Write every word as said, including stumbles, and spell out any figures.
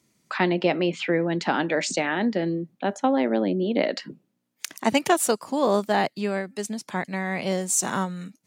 kind of get me through and to understand. And that's all I really needed. I think that's so cool that your business partner is um,